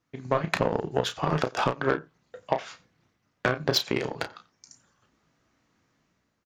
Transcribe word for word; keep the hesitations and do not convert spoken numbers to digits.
Michael was part of the hundred of Andersfield.